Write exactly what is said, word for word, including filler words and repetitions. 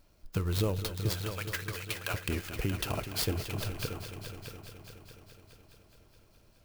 The result is an electrically conductive p-type semiconductor.